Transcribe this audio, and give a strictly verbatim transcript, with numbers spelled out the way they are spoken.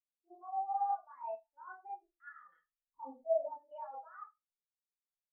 โง่ไปรอบเป็นอ่านอะของกูคนเดียวปะ